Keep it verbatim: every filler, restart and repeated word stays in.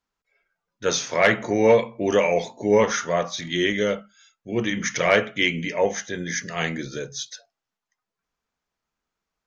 Das Freikorps oder auch Korps Schwarze Jäger wurde im Streit gegen die Aufständischen eingesetzt.